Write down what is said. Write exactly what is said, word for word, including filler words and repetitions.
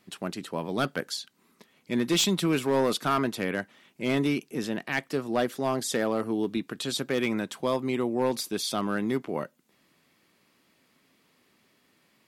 twenty twelve Olympics. In addition to his role as commentator, Andy is an active, lifelong sailor who will be participating in the twelve-meter Worlds this summer in Newport.